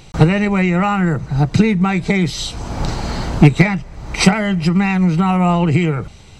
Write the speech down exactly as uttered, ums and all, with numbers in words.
But anyway, Your Honor, I plead my case. You can't charge a man who's not all here.